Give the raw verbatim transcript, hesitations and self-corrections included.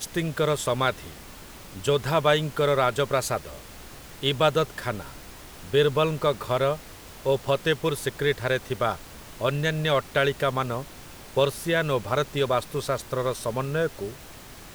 ଚିସ୍ତିଙ୍କର ସମାଧି, ଯୋଧାବାଈଙ୍କର ରାଜପ୍ରାସାଦ, ଇବାଦତଖାନା, ବୀରବଲଙ୍କ ଘର ଓ ଫତେପୁର ସିକ୍ରିଠାରେ ଥିବା ଅନ୍ୟାନ୍ୟ ଅଟ୍ଟାଳିକାମାନ ପର୍ସିଆନ୍ ଓ ଭାରତୀୟ ବାସ୍ତୁଶାସ୍ତ୍ରର ସମନ୍ୱୟକୁ